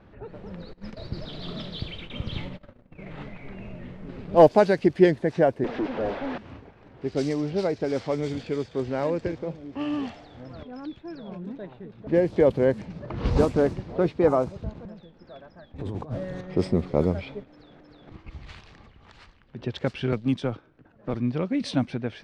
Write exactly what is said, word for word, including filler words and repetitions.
O, patrz jakie piękne kwiaty tutaj. Tylko nie używaj telefonu, żeby cię rozpoznało, tylko... Ja mam czerwony. Gdzie jest Piotrek? Piotrek, kto śpiewa? Sosnówka, dobrze. Wycieczka przyrodniczo-ornitologiczna przede wszystkim.